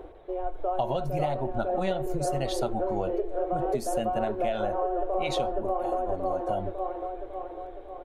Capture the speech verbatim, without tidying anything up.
A vadvirágoknak olyan fűszeres szaguk volt, hogy tüsszentenem kellett, és a hurkára gondoltam.